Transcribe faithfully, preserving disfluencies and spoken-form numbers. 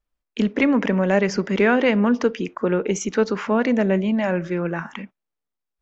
Il primo premolare superiore è molto piccolo e situato fuori dalla linea alveolare.